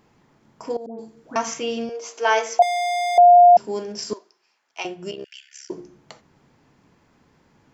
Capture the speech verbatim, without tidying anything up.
Kueh sliced bee hoon soup and green bean soup